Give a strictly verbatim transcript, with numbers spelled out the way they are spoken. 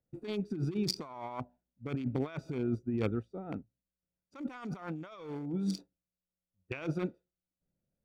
thinks is Esau, but he blesses the other son. Sometimes our no's doesn't